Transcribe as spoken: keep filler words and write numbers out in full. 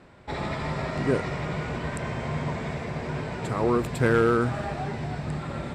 You got Tower of Terror.